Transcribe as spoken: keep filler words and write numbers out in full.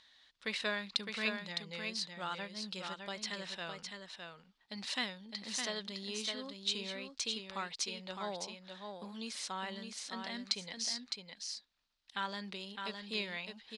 preferring to preferring bring their to news bring their rather news than give rather it by telephone, it by telephone, and found, and instead found, of the usual the cheery tea party in the hall, in the hall only silence, only silence and, emptiness. and emptiness. Allenby, appearing,